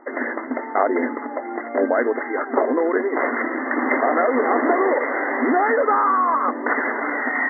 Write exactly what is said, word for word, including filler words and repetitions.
ありえん。お前ごときがこの俺に叶うはずだろう。ないのだ。